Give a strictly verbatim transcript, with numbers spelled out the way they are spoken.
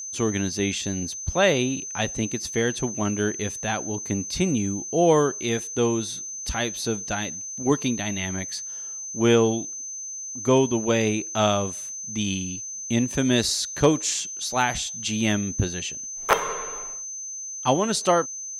organizations play, I think it's fair to wonder if that will continue or if those types of di- working dynamics will go the way of the infamous coach slash G M position. I want to start